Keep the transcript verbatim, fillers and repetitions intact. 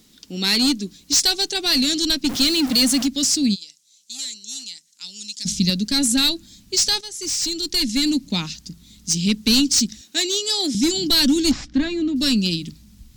O marido estava trabalhando na pequena empresa que possuía e Aninha, a única filha do casal, estava assistindo T V no quarto. De repente, Aninha ouviu um barulho estranho no banheiro.